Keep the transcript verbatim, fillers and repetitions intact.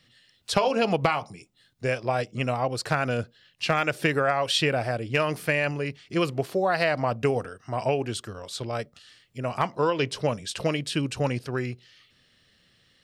told him about me. That, like, you know, I was kind of trying to figure out shit. I had a young family. It was before I had my daughter, my oldest girl. So, like, you know, I'm early twenties, twenty-two, twenty-three.